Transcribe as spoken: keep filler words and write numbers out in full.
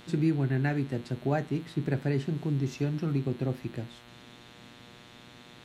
Viuen en hàbitats aquàtics i prefereixen condicions oligotròfiques.